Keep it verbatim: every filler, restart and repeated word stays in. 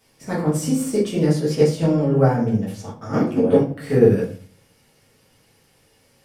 cinquante-six, c'est une association loi mille neuf cent un, donc euh,